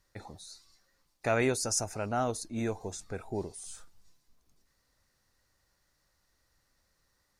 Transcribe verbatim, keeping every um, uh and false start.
cabellos azafranados y ojos perjuros.